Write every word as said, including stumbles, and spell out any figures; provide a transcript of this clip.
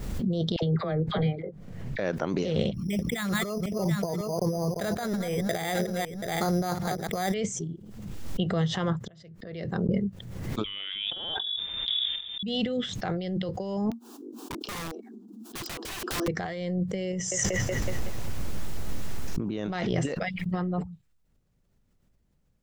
ni quieren con poner eh, también eh, mezclan algo un poco, como tratan de traer, de traer bandas actuales y, y con ya más trayectoria también. Virus también tocó, eh, Decadentes, bien. Varias, de, varias bandas.